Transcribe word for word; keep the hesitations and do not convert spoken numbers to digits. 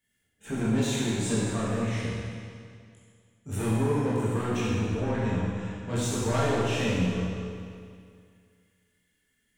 For the mystery's incarnation. The womb of the Virgin who bore him was the bridal chamber.